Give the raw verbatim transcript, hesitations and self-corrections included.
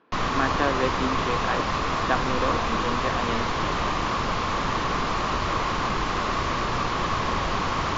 Matcha red bean shake ice, duck noodle, and ginger onion stew.